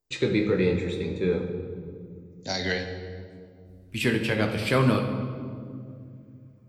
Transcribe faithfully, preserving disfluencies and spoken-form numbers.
which could be pretty interesting too. I agree. Be sure to check out the show note